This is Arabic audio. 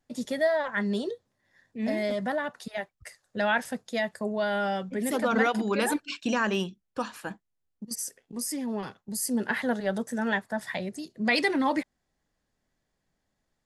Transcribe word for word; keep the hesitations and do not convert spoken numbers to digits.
دي كده على النيل. امم آه بلعب كياك، لو عارفة الكياك، هو نفسي بنركب مركب اجربه، لازم كده. تحكي لي عليه، تحفة. بص بصي هو بصي من احلى الرياضات اللي انا لعبتها في حياتي، بعيدا ان هو